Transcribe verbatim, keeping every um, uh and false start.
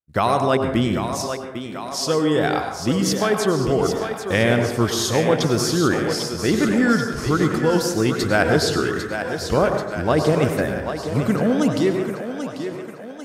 godlike beings. So yeah, these fights are important, and for so much of the series, they've adhered pretty closely to that history. But like anything, you can only give